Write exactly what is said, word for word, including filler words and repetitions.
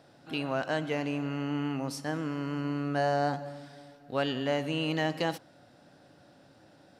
وأجل مسمى والذين كفروا